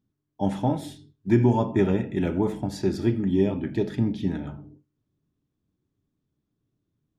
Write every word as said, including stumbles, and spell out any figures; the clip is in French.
En France, Déborah Perret est la voix française régulière de Catherine Keener.